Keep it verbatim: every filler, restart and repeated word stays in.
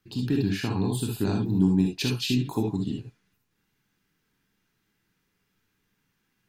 équipé de chars lance-flammes nommés Churchill Crocodile.